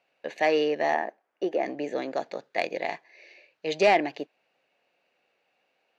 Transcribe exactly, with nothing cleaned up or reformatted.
fejével igen bizonygatott egyre, és gyermeki